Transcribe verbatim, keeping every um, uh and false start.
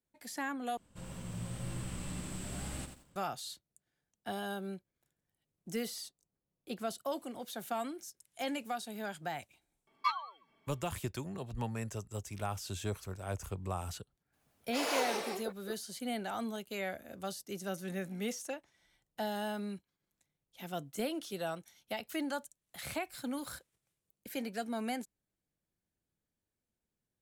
samenloop was. Um, dus ik was ook een observant en ik was er heel erg bij. Wat dacht je toen op het moment dat, dat die laatste zucht werd uitgeblazen? Eén keer heb ik het heel bewust gezien en de andere keer was het iets wat we net misten. Um, ja, wat denk je dan? Ja, ik vind dat gek genoeg, vind ik dat moment